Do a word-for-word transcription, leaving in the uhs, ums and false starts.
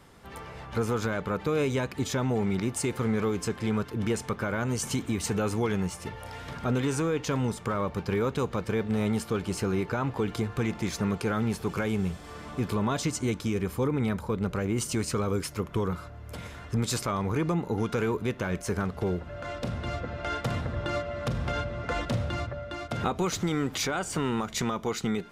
Разважае пра тое, як і чаму ў міліцыі фарміруецца клімат беспакаранасці і вседазволенасці. Аналізуе, чаму справа патрыётаў патрэбная не столькі сілавікам, колькі палітычнаму кіраўніцтву краіны. І тлумачыць, якія рэформы неабходна правесці ў сілавых структурах. З Мячеславам Грыбам гутарыў Віталь Цыганкоў. Апошнім часам, магчыма, апошнімі